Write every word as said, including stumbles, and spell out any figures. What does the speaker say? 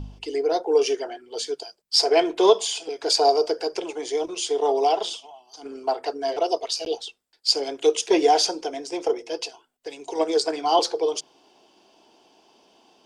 equilibrar ecològicament la ciutat. Sabem tots que s'ha detectat transmissions irregulars en mercat negre de parcel·les. Sabem tots que hi ha assentaments d'infrahabitatge. Tenim colònies d'animals que poden